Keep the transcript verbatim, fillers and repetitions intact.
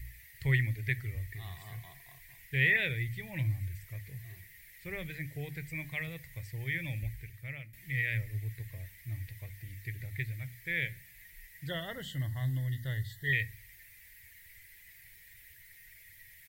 問いも出てくるわけですよ。で エーアイ は生き物なんですかと。それは別に鋼鉄の体とかそういうのを持ってるから エーアイ はロボットかなんとかって言ってるだけじゃなくて、じゃあある種の反応に対して